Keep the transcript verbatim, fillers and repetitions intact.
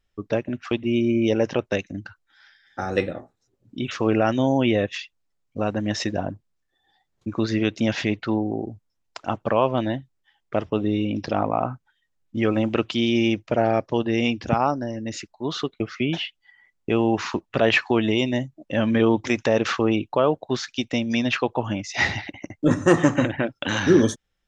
O técnico foi de eletrotécnica. Ah, legal. E foi lá no I F, lá da minha cidade. Inclusive, eu tinha feito a prova, né, para poder entrar lá. E eu lembro que para poder entrar, né, nesse curso que eu fiz, eu para escolher, né, é, o meu critério foi qual é o curso que tem menos concorrência. Justo.